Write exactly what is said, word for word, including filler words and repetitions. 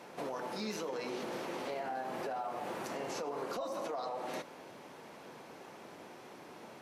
more easily. And, um, and so when we close the throttle,